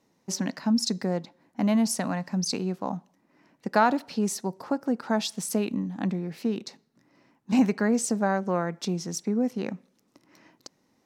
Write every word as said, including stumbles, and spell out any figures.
when it comes to good and innocent when it comes to evil. The God of peace will quickly crush the Satan under your feet. May the grace of our Lord Jesus be with you.